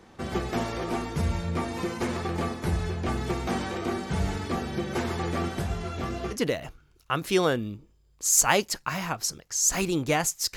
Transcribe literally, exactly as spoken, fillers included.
Today, I'm feeling psyched. I have some exciting guests